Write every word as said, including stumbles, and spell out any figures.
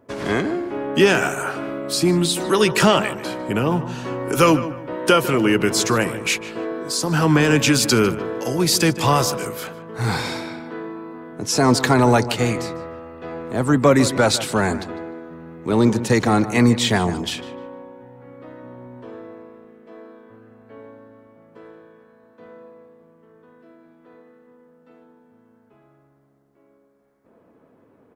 Huh? Yeah, seems really kind, you know? Though definitely a bit strange. Somehow manages to always stay positive. That sounds kind of like Kate. Everybody's best friend. Willing to take on any challenge.